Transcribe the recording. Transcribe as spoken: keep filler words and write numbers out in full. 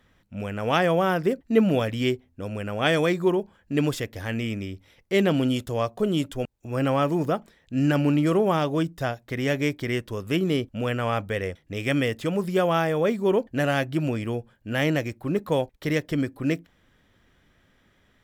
Mwena wayo wa thĩ nĩ mwariĩ, no mwena wayo wa igũrũ nĩ mũceke hanini. Ĩna mũnyito wa kũnyitwo mwena wa thutha na mũniũrũ wa gũita kĩrĩa gĩkĩrĩtwo thĩinĩ mwena wa mbere. Nĩ igemetio mũthia wayo wa igũrũ na rangi mũirũ na ĩna gĩkunĩko kĩrĩa kĩmĩkunĩkĩte